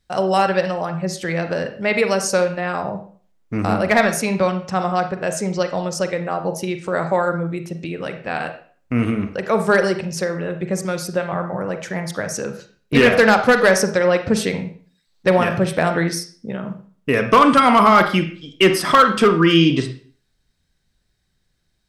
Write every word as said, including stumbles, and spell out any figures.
a lot of it and a long history of it. Maybe less so now. Mm-hmm. Uh, like I haven't seen Bone Tomahawk, but that seems like almost like a novelty for a horror movie to be like that, mm-hmm. like overtly conservative, because most of them are more like transgressive. Even yeah. if they're not progressive, they're like pushing. They want yeah. to push boundaries, you know. Yeah, Bone Tomahawk. You, it's hard to read